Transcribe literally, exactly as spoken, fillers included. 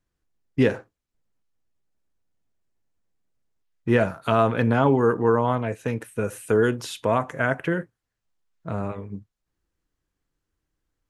Yeah. Yeah. Um, and now we're we're on, I think, the third Spock actor. Um,